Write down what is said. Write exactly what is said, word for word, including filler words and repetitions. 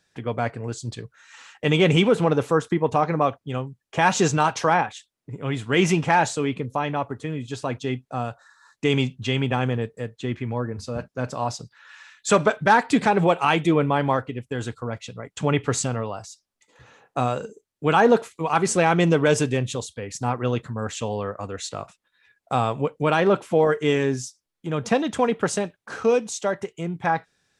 to go back and listen to. And again, he was one of the first people talking about, you know, cash is not trash. You know, he's raising cash so he can find opportunities, just like J, uh, Jamie, Jamie Dimon at, at J P Morgan. So that, that's awesome. So b- back to kind of what I do in my market, if there's a correction, right? twenty percent or less. Uh, what I look, obviously I'm in the residential space, not really commercial or other stuff. Uh, what, what I look for is, you know, ten to twenty percent could start to impact